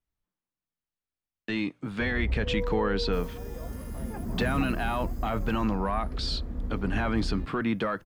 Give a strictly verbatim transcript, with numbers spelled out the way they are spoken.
The very catchy chorus of down and out, I've been on the rocks, I've been having some pretty dark